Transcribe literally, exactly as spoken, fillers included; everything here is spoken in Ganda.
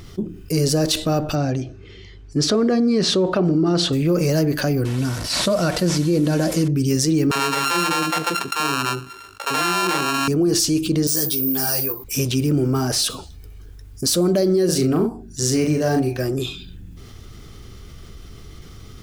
eza kipaapaali. Ensonda nnyo esooka mu maaso yo erabika yonna, so ate ziri endala ebbiri eziri emabega ku kitundu kubanga emu esiikiriza ginnaayo egiri mu maaso. Ensonda nnya zino zeeriraaniganye.